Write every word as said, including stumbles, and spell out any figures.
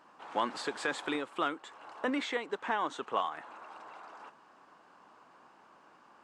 Once successfully afloat, initiate the power supply.